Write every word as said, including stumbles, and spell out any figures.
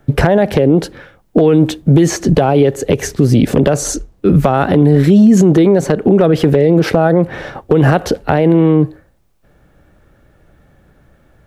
die keiner kennt und bist da jetzt exklusiv. Und das war ein Riesending, das hat unglaubliche Wellen geschlagen und hat einen